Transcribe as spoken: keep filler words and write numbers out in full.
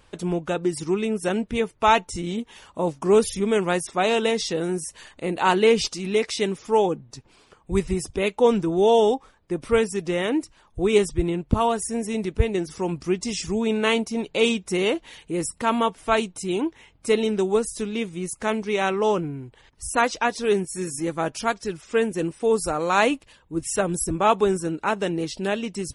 Mugabe's ruling ZANU-P F party of gross human rights violations and alleged election fraud. With his back on the wall, the president, who has been in power since independence from British rule in nineteen eighty, has come up fighting, telling the West to leave his country alone. Such utterances have attracted friends and foes alike, with some Zimbabweans and other nationalities